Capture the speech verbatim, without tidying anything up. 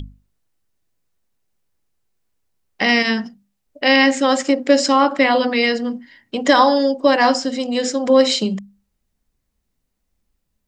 É, é, são as que o pessoal apela mesmo. Então, Coral Souvenir são boas tintas.